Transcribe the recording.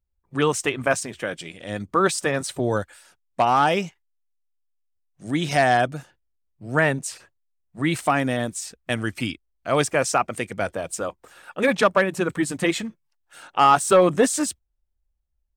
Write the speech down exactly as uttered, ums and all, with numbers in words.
real estate investing strategy. And BRRRR stands for buy, rehab, rent, refinance, and repeat. I always got to stop and think about that. So I'm going to jump right into the presentation. Uh, so this is